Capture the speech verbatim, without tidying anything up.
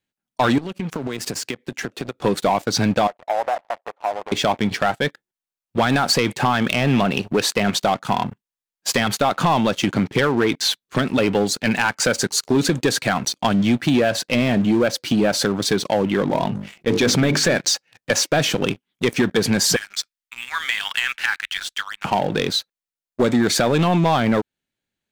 Are you looking for ways to skip the trip to the post office and dodge all that hectic holiday shopping traffic? Why not save time and money with Stamps dot com? Stamps dot com lets you compare rates, print labels, and access exclusive discounts on U P S and U S P S services all year long. It just makes sense, especially if your business sends more mail and packages during the holidays. Whether you're selling online or